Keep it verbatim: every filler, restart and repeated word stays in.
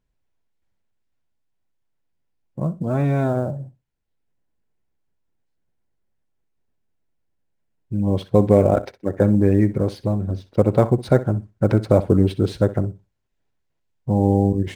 آه، ما هي المواصلات بقى، قعدت في مكان بعيد أصلا هتضطر تاخد سكن، هتدفع فلوس للسكن. ومش